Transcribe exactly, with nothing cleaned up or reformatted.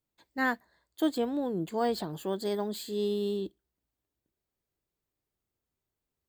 那做节目你就会想说这些东西